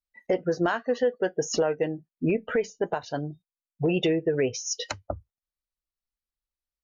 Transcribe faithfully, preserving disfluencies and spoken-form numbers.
It was marketed with the slogan, "You press the button, we do the rest".